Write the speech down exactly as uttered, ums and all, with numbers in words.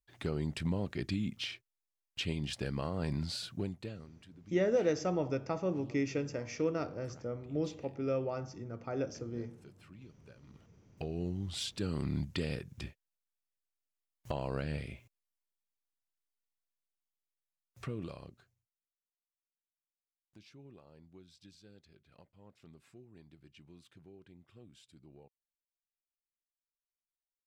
going to market each, changed their minds, went down to the... He added that some of the tougher vocations have shown up as the most popular ones in a pilot survey. The three of them, all stone dead. R A. Prologue. The shoreline was deserted, apart from the four individuals cavorting close to the wall.